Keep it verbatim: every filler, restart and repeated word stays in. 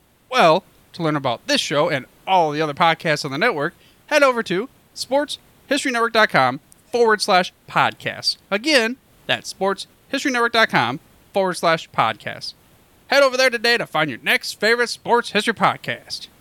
Well, to learn about this show and all the other podcasts on the network, head over to sportshistorynetwork.com forward slash podcasts. Again, that's sportshistorynetwork.com forward slash podcasts. Head over there today to find your next favorite sports history podcast.